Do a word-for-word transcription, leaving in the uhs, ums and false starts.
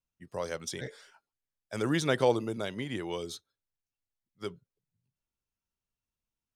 you probably haven't seen. Right. And the reason I called it Midnight Media was the